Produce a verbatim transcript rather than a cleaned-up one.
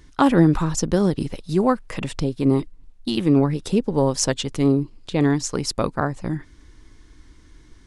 utter impossibility that York could have taken it, even were he capable of such a thing, generously spoke Arthur.